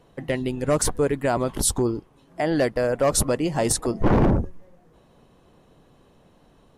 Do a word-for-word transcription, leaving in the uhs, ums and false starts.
Attending Roxbury Grammar School and later Roxbury High School.